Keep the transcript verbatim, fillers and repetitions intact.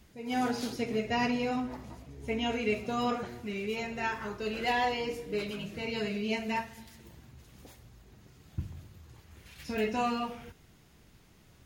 Señor subsecretario, señor director de Vivienda, autoridades del Ministerio de Vivienda, sobre todo